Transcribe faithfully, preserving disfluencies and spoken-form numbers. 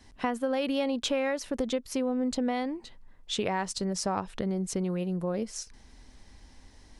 "Has the lady any chairs for the gypsy woman to mend?" she asked in a soft and insinuating voice.